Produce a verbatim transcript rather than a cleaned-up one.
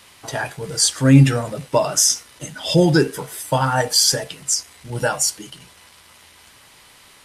contact with a stranger on the bus and hold it for five seconds without speaking.